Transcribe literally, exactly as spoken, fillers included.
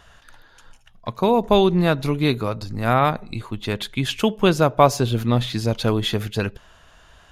"Około południa drugiego dnia ich ucieczki szczupłe zapasy żywności zaczęły się wyczerpywać."